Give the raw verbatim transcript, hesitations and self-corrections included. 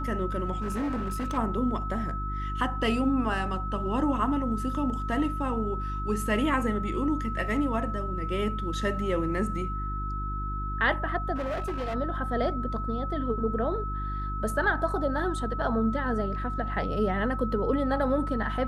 كانوا كانوا محظوظين بالموسيقى عندهم وقتها. حتى يوم ما ما اتطوروا وعملوا موسيقى مختلفة و... والسريعة زي ما بيقولوا، كانت أغاني وردة ونجاة وشادية والناس دي. عارفة حتى دلوقتي بيعملوا حفلات بتقنيات الهولوجرام، بس انا اعتقد انها مش هتبقى ممتعة زي الحفلة الحقيقية. يعني انا كنت بقول ان انا ممكن احب